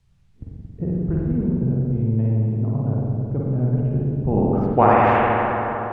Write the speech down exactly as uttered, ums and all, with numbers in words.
It precedes the scene named in honor of Governor Richard Bork's wife.